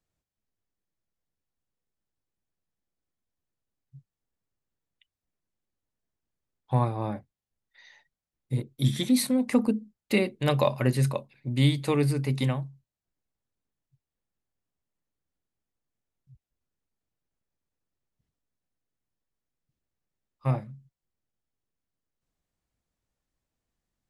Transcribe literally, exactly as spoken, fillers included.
はいはい。え、イギリスの曲ってなんかあれですか？ビートルズ的な？はい。